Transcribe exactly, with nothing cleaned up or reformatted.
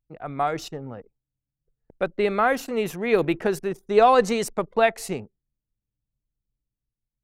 emotionally. But the emotion is real because the theology is perplexing.